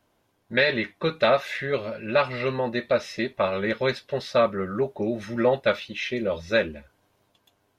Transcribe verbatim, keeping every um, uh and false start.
Mais les quotas furent largement dépassés par les responsables locaux voulant afficher leur zèle.